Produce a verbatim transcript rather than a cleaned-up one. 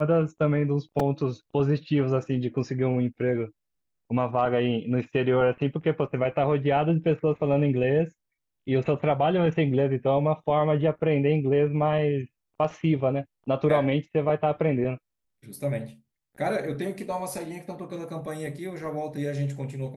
das, também dos pontos positivos, assim, de conseguir um emprego, uma vaga aí no exterior, assim, porque pô, você vai estar rodeado de pessoas falando inglês e o seu trabalho vai ser inglês, então é uma forma de aprender inglês mais passiva, né? Naturalmente você vai estar aprendendo. Justamente. Cara, eu tenho que dar uma saidinha que estão tocando a campainha aqui, eu já volto e a gente continua